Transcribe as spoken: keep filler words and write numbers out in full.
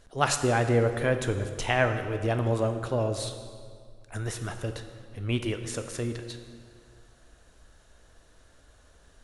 At last the idea occurred to him of tearing it with the animal's own claws, and this method immediately succeeded.